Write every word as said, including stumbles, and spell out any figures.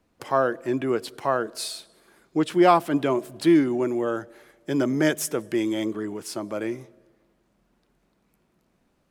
part into its parts, which we often don't do when we're in the midst of being angry with somebody.